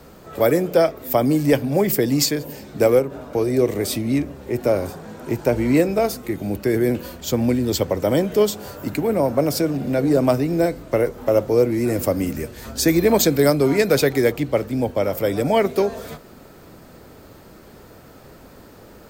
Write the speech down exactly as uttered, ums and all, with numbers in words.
cuarenta familias muy felices de haber podido recibir estas, estas viviendas, que como ustedes ven son muy lindos apartamentos y que bueno, van a ser una vida más digna para, para poder vivir en familia. Seguiremos entregando viviendas, ya que de aquí partimos para Fraile Muerto.